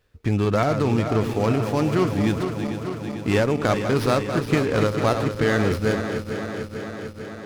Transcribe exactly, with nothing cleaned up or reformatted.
pendurado um microfone e um fone de ouvido. E era um cabo pesado porque era quatro pernas, né?